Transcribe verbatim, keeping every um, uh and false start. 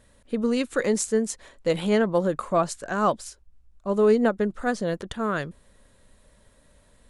He believed, for instance, that Hannibal had crossed the Alps, although he had not been present at the time.